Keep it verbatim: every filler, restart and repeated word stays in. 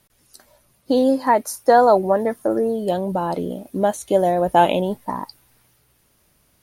He had still a wonderfully young body, muscular, without any fat.